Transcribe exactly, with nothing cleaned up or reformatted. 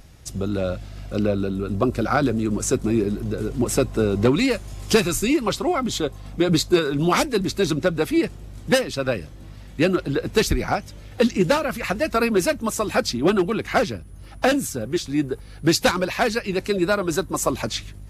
البنك العالمي ومؤسسات مؤسسات دوليه ثلاث سنين مشروع مش مش المعدل باش تنجم تبدا فيه باش هذايا لانه يعني التشريعات الاداره في حد ذاتها راهي ما زالت ما صلحتش. وانا نقول لك حاجه انسى باش باش تعمل حاجه اذا كان الاداره ما زالت ما صلحتش.